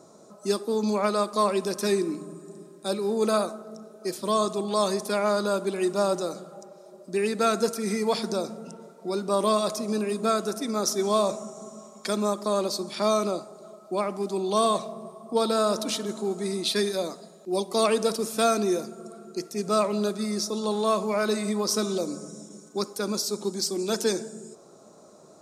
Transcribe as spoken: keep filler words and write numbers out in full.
يقوم على قاعدتين: الأولى إفراد الله تعالى بالعبادة بعبادته وحده والبراءة من عبادة ما سواه، كما قال سبحانه: واعبدوا الله ولا تشركوا به شيئا. والقاعدة الثانية اتباع النبي صلى الله عليه وسلم والتمسك بسنته.